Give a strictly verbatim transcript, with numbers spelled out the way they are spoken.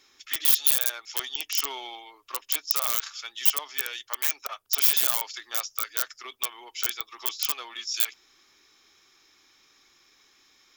w Pieliźnie, w Wojniczu, Probczycach, w Sędziszowie i pamięta, co się działo w tych miastach, jak trudno było przejść na drugą stronę ulicy.